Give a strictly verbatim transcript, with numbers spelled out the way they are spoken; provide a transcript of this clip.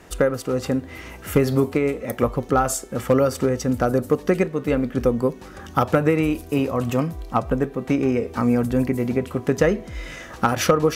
Subscribers রয়েছেন, ফেসবুকে এক লক্ষ প্লাস ফলোয়ার্স রয়েছেন, তাদের প্রত্যেকের প্রতি আমি কৃতজ্ঞ। আপনাদেরই এই অর্জন, আপনাদের প্রতি এই আমি অর্জনকে ডেডিকেট করতে চাই। আর সর্ব